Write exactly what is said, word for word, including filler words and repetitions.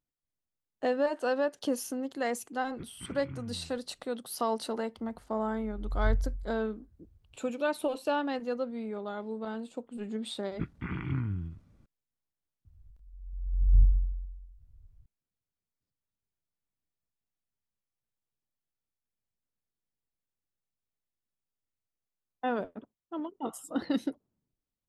Evet, evet, kesinlikle eskiden sürekli dışarı çıkıyorduk, salçalı ekmek falan yiyorduk. Artık e, çocuklar sosyal medyada büyüyorlar. Bu bence çok üzücü bir şey. Evet. Ama nasıl?